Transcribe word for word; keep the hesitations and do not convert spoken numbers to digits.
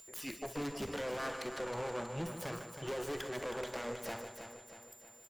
Ці убиті прилавки торгового місця, язик не повертається.